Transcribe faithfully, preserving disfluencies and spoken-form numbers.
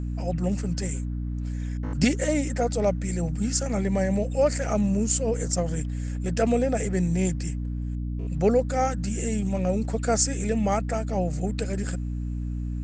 a Bloemfontein. D A e tla tswela pele ho buisana le maemo ohle a mmuso ho etsa hore letamo lena e be nnete. Boloka D A Mangaung Caucus e le matla ka ho vouta ka dikgetho.